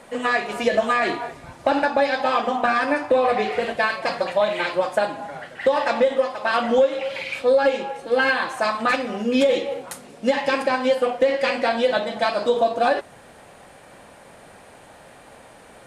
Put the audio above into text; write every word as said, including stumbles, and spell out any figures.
ngay cái gì nó ngay con đập bay ăn đòn nó bán á tôi là bị tên cá cắt bằng thoi nặng ruột sân tôi tạm biến ruột bao muối lây la xà manh nghề nè can càng nghề trong tết can càng nghề là nên can là tôi có tới